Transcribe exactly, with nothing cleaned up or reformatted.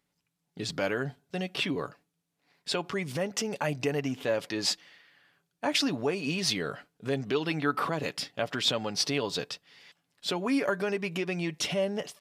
is better than a cure. So preventing identity theft is actually way easier than building your credit after someone steals it. So we are going to be giving you ten